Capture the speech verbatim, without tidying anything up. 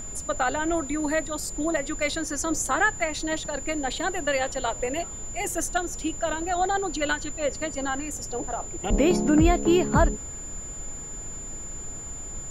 ਹਸਪਤਾਲਾਂ ਨੂੰ ਡਿਊ ਹੈ ਜੋ ਸਕੂਲ ਐਜੂਕੇਸ਼ਨ ਸਿਸਟਮ ਸਾਰਾ ਤੈਸ਼-ਨੈਸ਼ ਕਰਕੇ ਨਸ਼ਿਆਂ ਦੇ ਦਰਿਆ ਚਲਾਤੇ ਨੇ ਇਹ ਸਿਸਟਮਸ ਠੀਕ ਕਰਾਂਗੇ ਉਹਨਾਂ ਨੂੰ ਜੇਲਾਂ 'ਚ ਭੇਜ ਕੇ ਜਿਨ੍ਹਾਂ ਨੇ ਇਹ ਸਿਸਟਮ ਖਰਾਬ ਕੀਤਾ। ਦੇਸ਼ ਦੁਨੀਆ की हर